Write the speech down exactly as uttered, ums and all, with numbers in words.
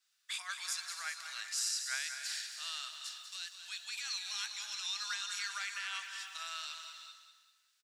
heart was in the right place, right? Um, but we, we got a lot going on around here right now. Um,